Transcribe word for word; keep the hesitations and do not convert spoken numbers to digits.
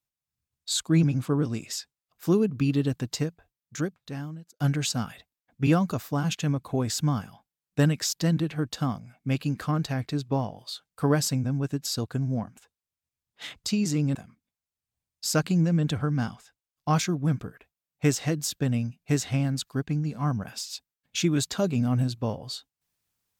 Screaming for release. Fluid beaded at the tip, dripped down its underside. Bianca flashed him a coy smile, then extended her tongue, making contact his balls, caressing them with its silken warmth. Teasing at them. Sucking them into her mouth, Asher whimpered, his head spinning, his hands gripping the armrests. She was tugging on his balls,